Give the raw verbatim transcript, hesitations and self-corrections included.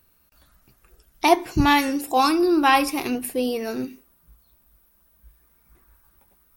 App meinen Freunden weiterempfehlen.